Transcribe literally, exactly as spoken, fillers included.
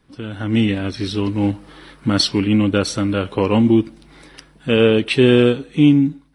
همه عزیزان و مسئولین و دستاندرکاران بود که این